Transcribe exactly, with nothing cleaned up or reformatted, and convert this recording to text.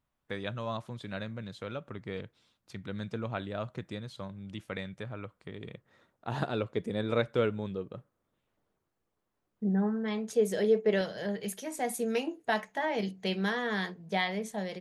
medidas no van a funcionar en Venezuela porque simplemente los aliados que tiene son diferentes a los que, a, a los que tiene el resto del mundo, pues. No manches, oye, pero eh, es que, o sea, sí me impacta el tema ya de saber